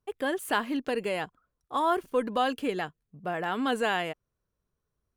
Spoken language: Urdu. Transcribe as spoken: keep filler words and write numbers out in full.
میں کل ساحل پر گیا اور فٹ بال کھیلا۔ بڑا مزہ آیا۔